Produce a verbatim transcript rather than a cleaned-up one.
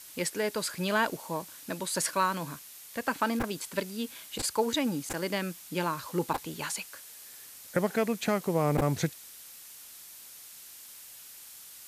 jestli je to schnilé ucho nebo seschlá noha. Teta Fanny navíc tvrdí, že z kouření se lidem dělá chlupatý jazyk. Eva Kadlčáková nám před